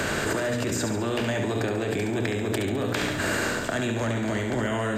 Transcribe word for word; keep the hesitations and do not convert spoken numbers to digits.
Let's get some love, man. Look at, look at, look at, look at, look. I need more, more, more, more.